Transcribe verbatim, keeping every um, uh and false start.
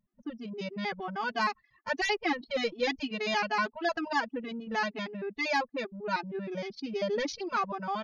သူကြီးနေနဲ့ပေါ့နော်ဒါအတိုက်ခံဖြစ်ရက်တီကလေးရတာကုလသမဂ္ဂအထွေထွေညီလာခံတွေကိုတက်ရောက်ခဲ့ဘူးတာမျိုးတွေလည်းရှိတယ်လက်ရှိမှာပေါ့နော်